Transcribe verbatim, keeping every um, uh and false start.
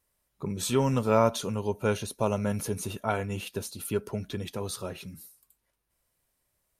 Kommission, Rat und Europäisches Parlament sind sich einig, dass die vier Punkte nicht ausreichen.